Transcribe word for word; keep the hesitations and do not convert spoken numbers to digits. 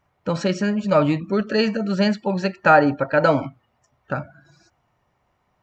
Então, seiscentos e vinte e nove dividido por três dá duzentos e poucos hectares para cada um. Tá?